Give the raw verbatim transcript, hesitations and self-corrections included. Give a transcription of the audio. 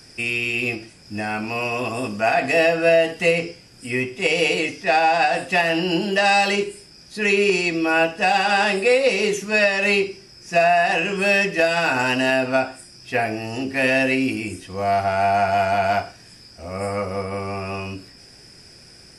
नमो भगवते युतेष्टाचण्डालि श्रीमताङ्गेश्वरि सर्वजानव शङ्करी स्वाहा।